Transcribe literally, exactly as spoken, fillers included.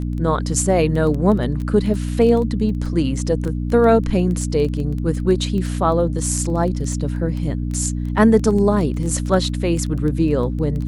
Not to say no woman could have failed to be pleased at the thorough painstaking with which he followed the slightest of her hints, and the delight his flushed face would reveal when